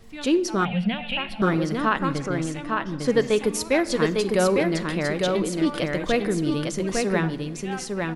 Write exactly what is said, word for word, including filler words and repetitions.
James Mott was now prospering in the cotton business, so that they could spare time to go in their carriage and speak at the Quaker meetings and the surroundings.